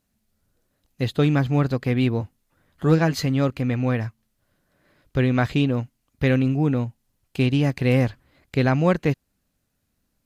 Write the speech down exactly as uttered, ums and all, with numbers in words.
Estoy más muerto que vivo. Ruega al Señor que me muera. Pero imagino, pero ninguno quería creer que la muerte